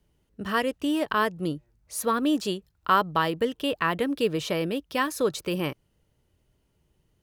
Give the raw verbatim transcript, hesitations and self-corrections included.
भारतीय आदमी, स्वामी जी, आप बाइबिल के एडम के विषय में क्या सोचते हैं?